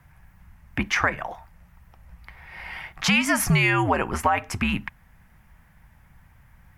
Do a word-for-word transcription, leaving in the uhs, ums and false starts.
betrayal. Jesus knew what it was like to be